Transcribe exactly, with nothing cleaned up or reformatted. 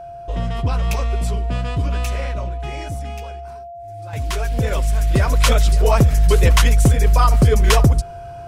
About a month or two, put a tad on it, then see what it like nothing else. Yeah, I'm a country boy, but that big city bottom fill me up with